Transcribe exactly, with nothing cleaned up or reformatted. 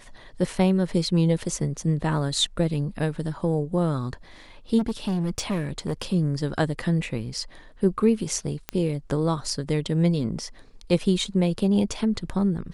the fame of his munificence and valor spreading over the whole world, he became a terror to the kings of other countries, who grievously feared the loss of their dominions if he should make any attempt upon them.